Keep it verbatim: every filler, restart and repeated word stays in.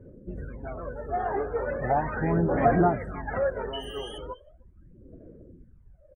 one point plus.